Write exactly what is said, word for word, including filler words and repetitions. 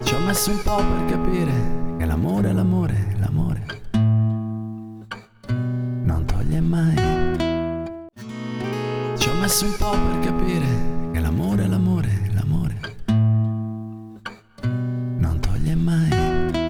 Ci ho messo un po' per capire che l'amore, l'amore, l'amore non toglie mai. Ci ho messo un po' per capire che l'amore, l'amore, l'amore non toglie mai.